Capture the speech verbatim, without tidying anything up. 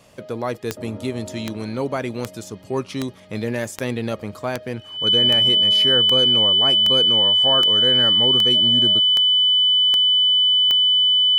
the life that's been given to you when nobody wants to support you and they're not standing up and clapping, or they're not hitting a share button or a like button or a heart, or they're not motivating you to be